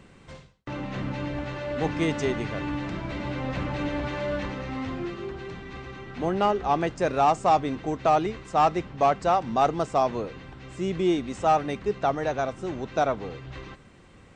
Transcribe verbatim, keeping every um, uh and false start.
முக்கிய செய்திகள். முன்னாள் அமைச்சர் ராசாவின் கூட்டாளி சாதிக் பாட்ஷா மர்ம சாவு. சிபிஐ விசாரணைக்கு தமிழக அரசு உத்தரவு.